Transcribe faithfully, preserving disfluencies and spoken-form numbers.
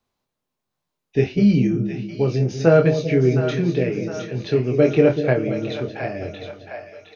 The "Hiyu" was in service during two days until the regular ferry was repaired.